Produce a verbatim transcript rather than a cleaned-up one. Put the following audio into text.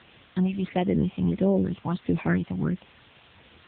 And if he said anything at all, it was to hurry the work.